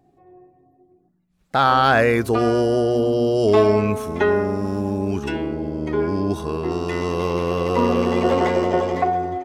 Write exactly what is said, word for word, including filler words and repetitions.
岱宗夫如何？